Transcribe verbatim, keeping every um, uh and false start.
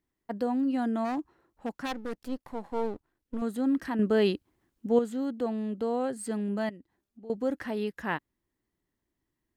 आदं यन हखारबोथिक खहौ नजुन खानबै बजु दंद जोंमोन बबोरखायिखा।